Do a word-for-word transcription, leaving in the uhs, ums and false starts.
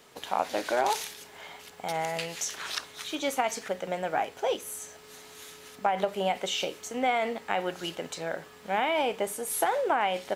toddler girl, and she just had to put them in the right place by looking at the shapes, and then I would read them to her. Right, this is sunlight. The